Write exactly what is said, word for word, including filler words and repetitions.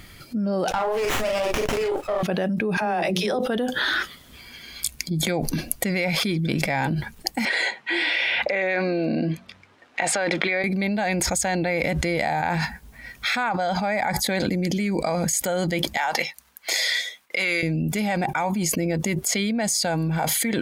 med afvisninger i dit liv, og hvordan du har ageret på det? Jo, det vil jeg helt vildt gerne. øhm, altså, det bliver jo ikke mindre interessant af, at det er, har været højaktuelt i mit liv, og stadigvæk er det. Øhm, det her med afvisninger, det er et tema, som har fyldt